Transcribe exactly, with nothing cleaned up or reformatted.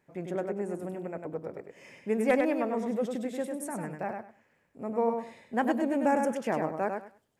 Pięciolatek nie zadzwoniłby na pogotowie. Więc ja nie mam możliwości wyjścia tym samym, tak? No bo nawet gdybym bardzo chciała, tak?